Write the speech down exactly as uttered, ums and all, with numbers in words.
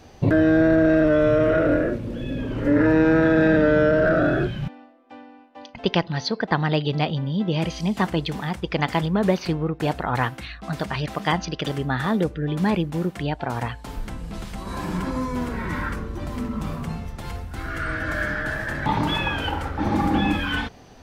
Tiket masuk ke Taman Legenda ini di hari Senin sampai Jumat dikenakan lima belas ribu rupiah per orang. Untuk akhir pekan sedikit lebih mahal, dua puluh lima ribu rupiah per orang.